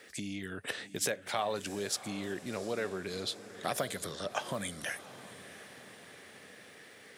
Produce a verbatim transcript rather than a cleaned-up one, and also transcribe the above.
whiskey, or it's that college whiskey, or, you know, whatever it is. I think if it's a hunting